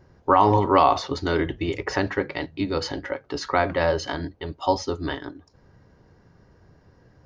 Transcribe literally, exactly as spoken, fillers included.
Ronald Ross was noted to be eccentric and egocentric, described as an "impulsive man".